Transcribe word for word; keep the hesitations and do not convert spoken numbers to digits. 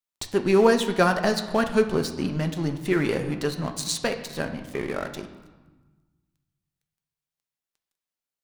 that we always regard as quite hopeless the mental inferior who does not suspect his own inferiority.